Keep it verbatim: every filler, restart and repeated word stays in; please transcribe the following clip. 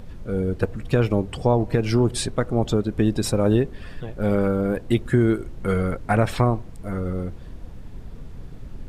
euh, t'as plus de cash dans trois ou quatre jours et que tu sais pas comment te payer tes salariés, ouais. euh, et que euh, à la fin, euh,